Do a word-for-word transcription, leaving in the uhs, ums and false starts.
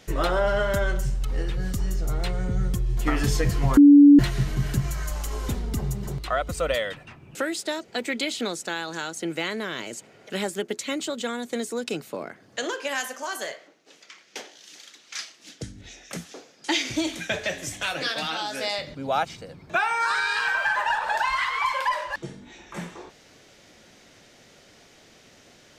Months. Business is on. Here's a six more. Our episode aired. First up, a traditional style house in Van Nuys that has the potential Jonathan is looking for. And look, it has a closet. It's not, a, not closet. a closet. We watched it.